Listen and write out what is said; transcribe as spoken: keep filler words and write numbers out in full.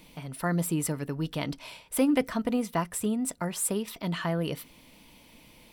and pharmacies over the weekend, saying the company's vaccines are safe and highly effective.